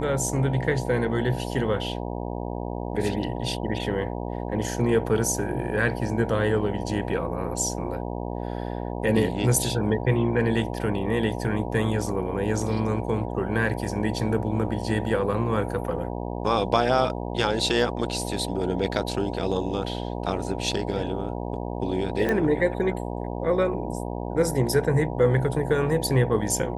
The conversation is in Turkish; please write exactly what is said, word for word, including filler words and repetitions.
Aslında birkaç tane böyle fikir var. Böyle bir iş girişimi. Hani şunu yaparız, e, herkesin de dahil olabileceği bir alan aslında. Yani nasıl İlginç. desem, mekaniğinden elektroniğine, elektronikten yazılımına, yazılımdan kontrolüne herkesin de içinde bulunabileceği bir alan var kafada. Va- Bayağı yani şey yapmak istiyorsun, böyle mekatronik alanlar tarzı bir şey galiba oluyor değil Yani mi? mekatronik alan, nasıl diyeyim, zaten hep ben mekatronik alanın hepsini yapabilsem